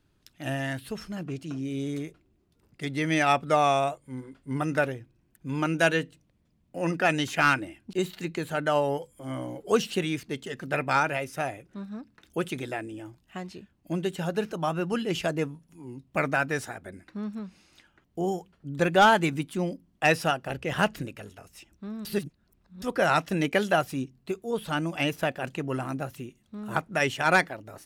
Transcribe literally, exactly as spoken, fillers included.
सुफना बेटी ये कि जिमें आपदा मंदिर है, मंदिर उनका निशान है। इस तरीके साडा उस शरीफ दे एक दरबार ऐसा है उच गिलानिया। हाँ जी। उनदे हजरत बाबे बुल्ले शाह दे परदादे साहब ने वो दरगाह दे विचों ऐसा करके हाथ निकलदा सी। तो हाथ निकलदा सी ते वो सानू ऐसा करके बुलांदा सी, हाथ दा इशारा करदा सी।